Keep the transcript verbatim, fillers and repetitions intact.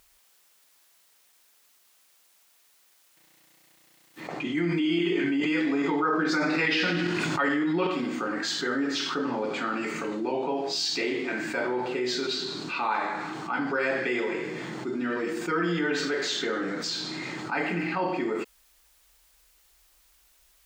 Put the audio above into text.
Do you need immediate legal representation? Are you looking for an experienced criminal attorney for local, state, and federal cases? Hi, I'm Brad Bailey, with nearly thirty years of experience. I can help you if